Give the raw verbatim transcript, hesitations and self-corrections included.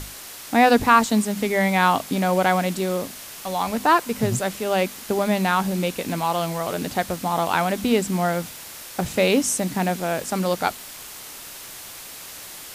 my other passions and figuring out, you know, what I want to do along with that, because mm-hmm. I feel like the women now who make it in the modeling world and the type of model I want to be is more of a face and kind of a someone to look up